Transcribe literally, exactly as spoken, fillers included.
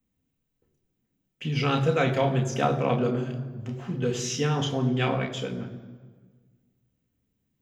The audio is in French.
Puis j'entrais dans le corps médical probablement beaucoup de sciences qu'on ignore actuellement.